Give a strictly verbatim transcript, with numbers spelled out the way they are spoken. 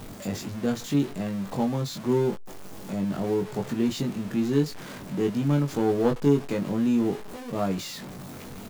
as industry and commerce grow and our population increases, the demand for water can only rise.